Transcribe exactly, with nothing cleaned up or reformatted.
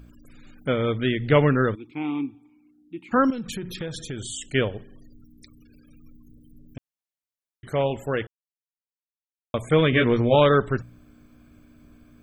uh, the governor of the town, determined to test his skill. He called for a uh, filling it with water.